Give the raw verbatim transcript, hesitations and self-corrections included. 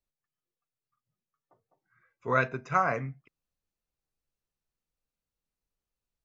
For at the time